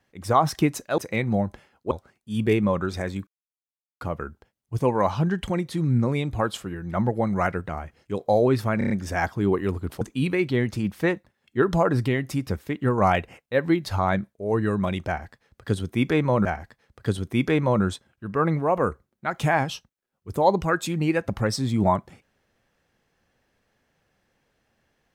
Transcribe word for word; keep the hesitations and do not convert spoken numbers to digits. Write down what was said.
exhaust kits, and more, well, eBay Motors has you covered. With over one hundred twenty-two million parts for your number one ride or die, you'll always find exactly what you're looking for. With eBay Guaranteed Fit, your part is guaranteed to fit your ride every time or your money back. Because with eBay Motors, back. Because with eBay Motors, you're burning rubber, not cash. With all the parts you need at the prices you want,